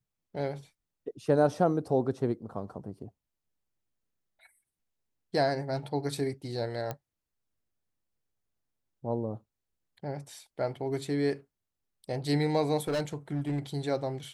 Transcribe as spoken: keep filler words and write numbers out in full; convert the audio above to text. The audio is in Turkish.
Evet. Şener Şen mi Tolga Çevik mi kanka peki? Yani ben Tolga Çevik diyeceğim ya. Vallahi. Evet. Ben Tolga Çevik'i, yani Cem Yılmaz'dan sonra en çok güldüğüm ikinci adamdır.